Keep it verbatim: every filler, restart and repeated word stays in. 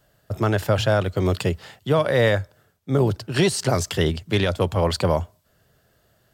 Att man är för kärlek och mot krig. Jag är mot Rysslands krig, vill jag att vår paroll ska vara.